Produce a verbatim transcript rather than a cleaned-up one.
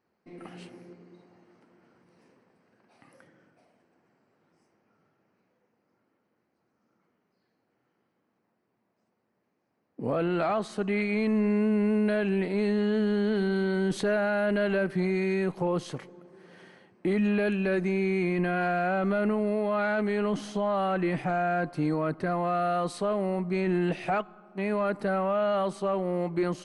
والعصر إن الإنسان لفي خسر إلا الذين آمنوا وعملوا الصالحات وتواصوا بالحق وتواصوا بالصبر